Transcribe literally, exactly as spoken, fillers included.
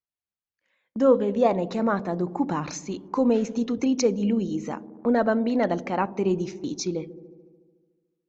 Dove viene chiamata ad occuparsi come istitutrice di Luisa, una bambina dal carattere difficile.